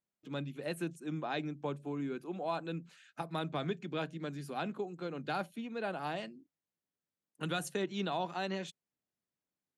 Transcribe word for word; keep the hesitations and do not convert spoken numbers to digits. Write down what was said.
man die Assets im eigenen Portfolio jetzt umordnen, hat man ein paar mitgebracht, die man sich so angucken kann. Und da fiel mir dann ein, und was fällt Ihnen auch ein, Herr